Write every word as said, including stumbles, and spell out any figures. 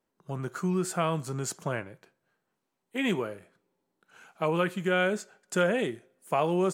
one of the coolest hounds on this planet. Anyway, I would like you guys to, hey, follow us